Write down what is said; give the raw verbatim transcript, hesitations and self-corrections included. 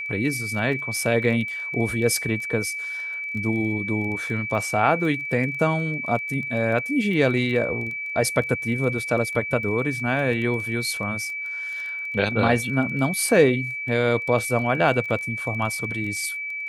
surpresos, né? E conseguem ouvir as críticas do, do filme passado e tentam ati- é, atingir ali a, o- a expectativa dos telespectadores, né? E ouvir os fãs. Mas Verdade. n- não sei, eu posso dar uma olhada para te informar sobre isso.